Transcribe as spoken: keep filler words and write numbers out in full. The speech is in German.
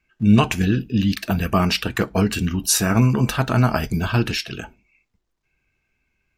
Nottwil liegt an der Bahnstrecke Olten–Luzern und hat eine eigene Haltestelle.